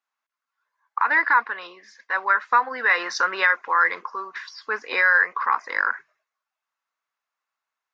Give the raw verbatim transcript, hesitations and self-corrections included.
Other companies that were formerly based on the airport include Swissair and Crossair.